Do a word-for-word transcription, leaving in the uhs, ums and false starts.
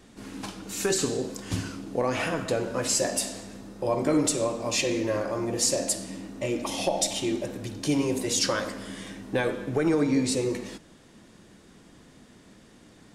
First of all, what I have done, I've set, or I'm going to, I'll, I'll show you now, I'm going to set a hot cue at the beginning of this track. Now, when you're using